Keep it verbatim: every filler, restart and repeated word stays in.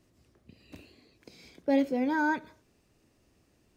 But if they're not,